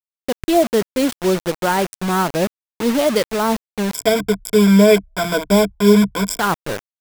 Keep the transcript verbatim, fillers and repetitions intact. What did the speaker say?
It appeared that this was the bride's mother, who had at last consented to emerge from a bedroom and saw her.